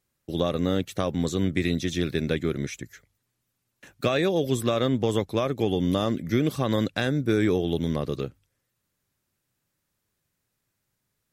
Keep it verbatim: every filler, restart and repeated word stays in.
Bunlarını kitabımızın birinci cildində görmüşdük. Qayı Oğuzların Bozoklar qolundan Gün xanın ən böyük oğlunun adıdır.